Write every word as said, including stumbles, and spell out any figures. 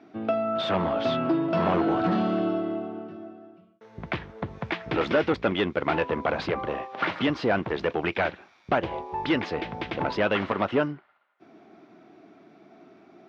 Somos Smallwood. Los datos también permanecen para siempre. Piense antes de publicar. Pare, piense. ¿Demasiada información?